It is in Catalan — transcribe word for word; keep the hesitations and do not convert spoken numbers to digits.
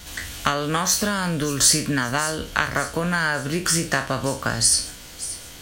El nostre endolcit Nadal arracona abrics i tapaboques.